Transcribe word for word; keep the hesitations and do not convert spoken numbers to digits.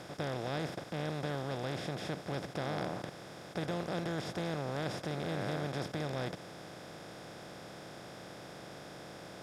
their life and their relationship with God. They don't understand resting in Him and just being like,